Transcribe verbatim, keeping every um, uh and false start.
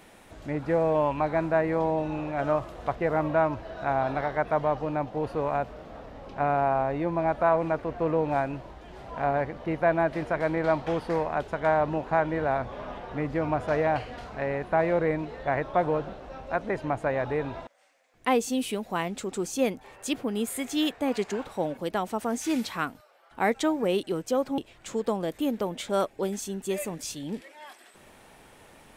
Medyo maganda yung ano, pakiramdam, uh, nakakataba po ng puso at uh, yung mga taong natutulungan, uh, kita natin sa kanilang puso at sa mukha nila, medyo masaya. Eh, tayo rin, kahit pagod, at least masaya din. 爱心循环处处县，吉普尼司机带着竹筒回到发放现场，而周围有交通出动了电动车，温馨接送情。